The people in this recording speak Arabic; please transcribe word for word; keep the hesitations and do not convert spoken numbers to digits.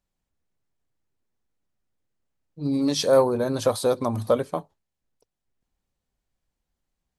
مش قوي لان شخصياتنا مختلفة.